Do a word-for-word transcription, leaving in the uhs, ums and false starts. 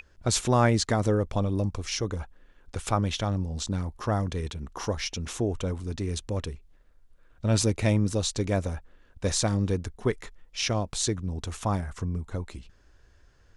As flies gather upon a lump of sugar, the famished animals now crowded and crushed and fought over the deer's body. And as they came thus together, there sounded the quick, sharp signal to fire from Mukoki.